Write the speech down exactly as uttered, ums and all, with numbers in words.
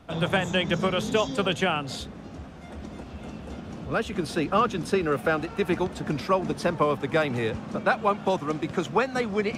And defending to put a stop to the chance. Well, as you can see, Argentina have found it difficult to control the tempo of the game here, but that won't bother them because when they win it